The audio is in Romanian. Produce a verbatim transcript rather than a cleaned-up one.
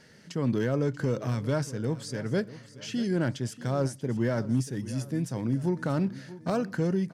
o îndoială că avea să le observe și, în acest caz, trebuia admisă existența unui vulcan, al cărui